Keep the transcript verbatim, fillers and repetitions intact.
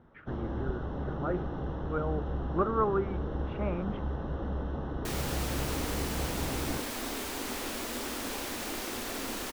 tree. Your, your life will literally change.